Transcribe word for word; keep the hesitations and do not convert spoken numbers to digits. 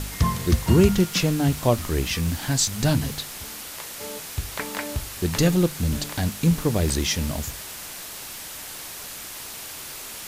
The Greater Chennai Corporation has done it. The development and improvisation of